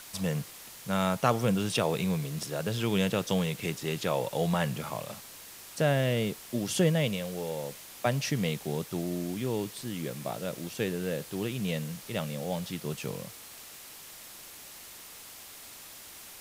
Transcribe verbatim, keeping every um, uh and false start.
那大部分人都是叫我英文名字啊，但是如果你要叫中文，也可以直接叫我欧曼就好了。在五岁那一年，我搬去美国读幼稚园吧，对，五岁对不对？读了一年一两年，我忘记多久了。